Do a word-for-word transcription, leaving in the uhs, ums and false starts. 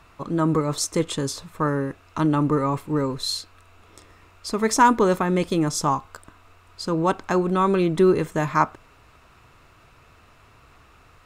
number of stitches for a number of rows. So for example, if I'm making a sock, so what I would normally do if the hap